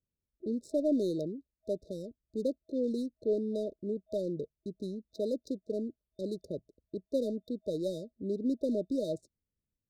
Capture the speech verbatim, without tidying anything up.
उत्सवमेलं तथा पिडक्कोळि कोन्न नूट्टाण्ड् इति चलच्चित्रम् अलिखत्। उत्तरं तु तया निर्मितमपि आसीत्।